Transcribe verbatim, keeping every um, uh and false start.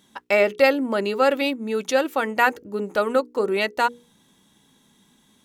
Airtel money वरवीं mutual फंडांत गुंतवणूक करूं येता?